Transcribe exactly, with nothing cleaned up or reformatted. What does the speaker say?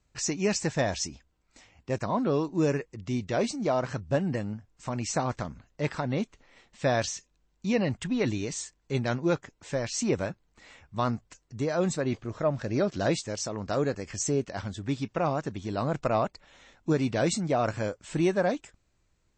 se eerste versie. Dit handel oor die duisendjarige binding van die Satan. Ek gaan net vers een en twee lees en dan ook vers sewe, want die ouens wat die program gereeld luister sal onthou dat ek gesê het ek gaan so 'n bietjie praat, 'n bietjie langer praat oor die duisendjarige vrederyk